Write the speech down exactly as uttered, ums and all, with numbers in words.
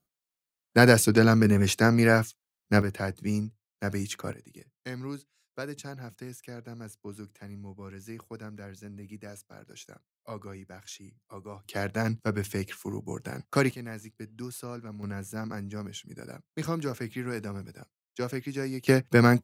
نه دست و دلم به نوشتن میرفت، نه به تدوین، نه به هیچ کار دیگه. امروز بعد چند هفته حس کردم از بزرگترین مبارزه خودم در زندگی دست برداشتم. آگاهی بخشی، آگاه کردن و به فکر فرو بردن. کاری که نزدیک به دو سال و منظم انجامش میدادم. میخوام جافکری رو ادامه بدم. جافکری جاییه که به من